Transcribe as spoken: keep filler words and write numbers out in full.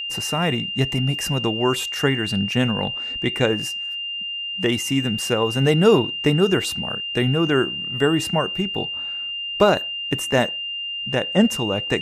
society, yet they make some of the worst traders in general because they see themselves and they know they know they're smart. They know they're very smart people. But it's that that intellect that